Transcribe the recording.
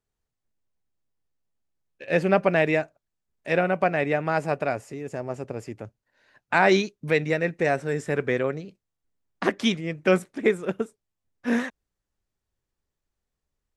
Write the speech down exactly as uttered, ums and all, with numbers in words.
Es una panadería, era una panadería más atrás, sí, o sea, más atrasito. Ahí vendían el pedazo de Cerberoni a quinientos pesos.